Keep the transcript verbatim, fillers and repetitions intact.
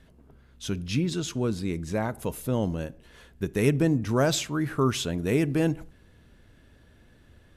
So Jesus was the exact fulfillment that they had been dress rehearsing. They had been